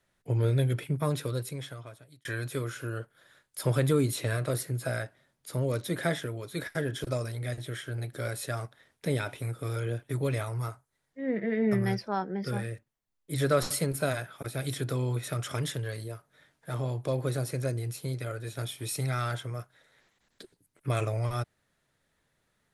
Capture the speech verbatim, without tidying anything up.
我们那个乒乓球的精神好像一直就是从很久以前到现在，从我最开始我最开始知道的应该就是那个像邓亚萍和刘国梁嘛，嗯嗯嗯，没他们错没错。对，一直到现在好像一直都像传承着一样。然后包括像现在年轻一点儿的，就像许昕啊什么。